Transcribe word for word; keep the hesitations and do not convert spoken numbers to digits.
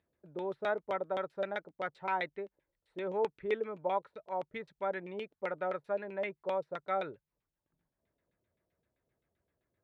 दोसर प्रदर्शनक पछाति सेहो फिल्म बॉक्स ऑफिस पर नीक प्रदर्शन नहि कऽ सकल।